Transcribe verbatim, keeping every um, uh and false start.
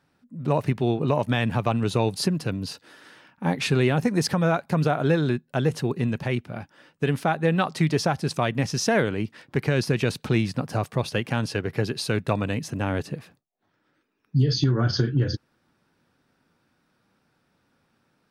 a lot of people, a lot of men have unresolved symptoms. Actually, I think this come out, comes out a little, a little in the paper, that in fact they're not too dissatisfied necessarily because they're just pleased not to have prostate cancer because it so dominates the narrative. Yes, you're right. So yes.